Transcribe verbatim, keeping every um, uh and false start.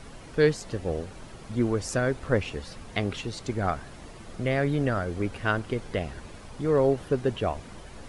First of all, you were so precious, anxious to go. Now you know we can't get down. You're all for the job.